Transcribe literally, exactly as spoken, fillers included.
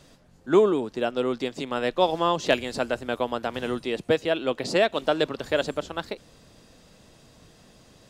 Lulu tirando el ulti encima de Kog'Maw. Si alguien salta encima de Kog'Maw también el ulti de Special. Lo que sea con tal de proteger a ese personaje.